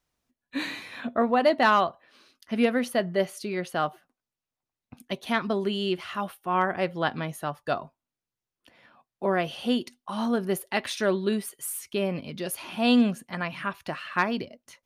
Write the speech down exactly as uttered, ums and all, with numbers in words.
Or what about, have you ever said this to yourself? I can't believe how far I've let myself go. Or I hate all of this extra loose skin. It just hangs and I have to hide it.